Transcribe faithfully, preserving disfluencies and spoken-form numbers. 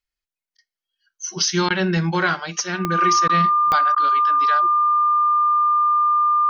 Fusioaren denbora amaitzean berriz ere banatu egiten dira.